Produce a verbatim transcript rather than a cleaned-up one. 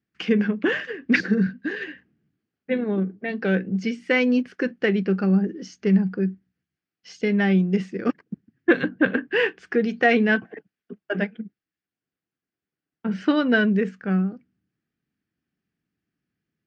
けど、でも、なんか実際に作ったりとかはしてなくしてないんですよ。作りたいなって思っただけ。あ、そうなんですか。